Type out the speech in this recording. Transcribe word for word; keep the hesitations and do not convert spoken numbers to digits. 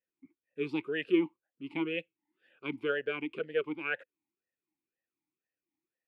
It was like Riku, Mikami. I'm very bad at coming up with acronyms.